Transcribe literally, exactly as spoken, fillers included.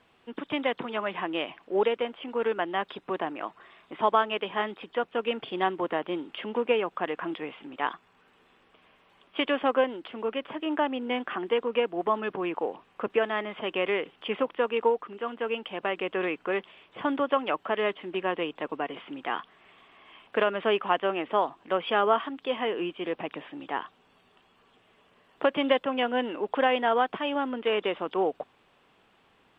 푸틴 대통령을 향해 오래된 친구를 만나 기쁘다며 서방에 대한 직접적인 비난보다는 중국의 역할을 강조했습니다. 시 주석은 중국이 책임감 있는 강대국의 모범을 보이고 급변하는 세계를 지속적이고 긍정적인 개발 궤도로 이끌 선도적 역할을 할 준비가 돼 있다고 말했습니다. 그러면서 이 과정에서 러시아와 함께할 의지를 밝혔습니다. 푸틴 대통령은 우크라이나와 타이완 문제에 대해서도